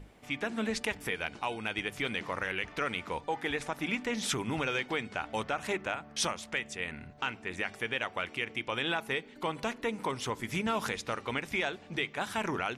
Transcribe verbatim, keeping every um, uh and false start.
citándoles que accedan a una dirección de correo electrónico o que les faciliten su número de cuenta o tarjeta, sospechen. Antes de acceder a cualquier tipo de enlace, contacten con su oficina o gestor comercial de Caja Rural